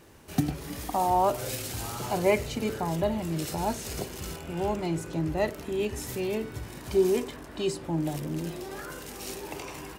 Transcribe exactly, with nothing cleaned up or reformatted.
और red chilli powder है मेरे पास, वो मैं इसके अंदर एक से डेढ़ टीस्पून डालूँगी।